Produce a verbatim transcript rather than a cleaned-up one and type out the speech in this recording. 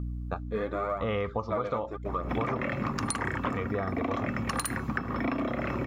Era eh, por supuesto, por su... efectivamente, por supuesto.